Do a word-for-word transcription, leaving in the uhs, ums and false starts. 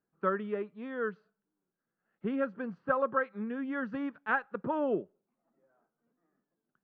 thirty-eight years. He has been celebrating New Year's Eve at the pool.